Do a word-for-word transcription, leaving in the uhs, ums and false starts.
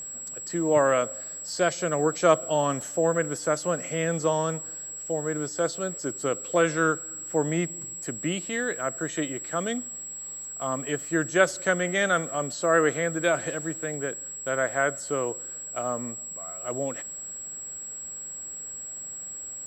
to our uh, session, a workshop on formative assessment, hands-on formative assessments. It's a pleasure for me to be here. I appreciate you coming. Um, if you're just coming in, I'm, I'm sorry we handed out everything that, that I had, so um, I won't.